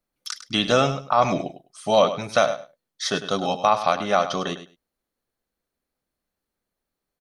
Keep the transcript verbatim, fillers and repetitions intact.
里登阿姆福尔根塞是德国巴伐利亚州的